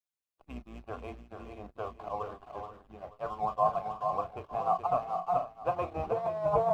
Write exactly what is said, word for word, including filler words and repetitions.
T Vs are getting so color, color, you know, everyone's on like a color stick now. I don't know. I don't know. Does that make sense?